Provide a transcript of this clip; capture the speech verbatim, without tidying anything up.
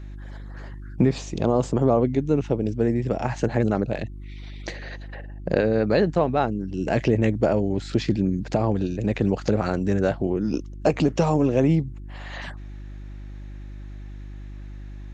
نفسي انا اصلا بحب العربيات جدا، فبالنسبه لي دي تبقى احسن حاجه إن انا اعملها يعني. أه بعيدا طبعا بقى عن الاكل هناك بقى، والسوشي بتاعهم اللي هناك المختلف عن عندنا ده، والاكل بتاعهم الغريب.